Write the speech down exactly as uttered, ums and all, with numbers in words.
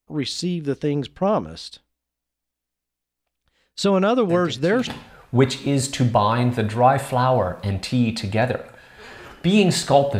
receive the things promised. So in other words, there's... which is to bind the dry flour and tea together, being sculpted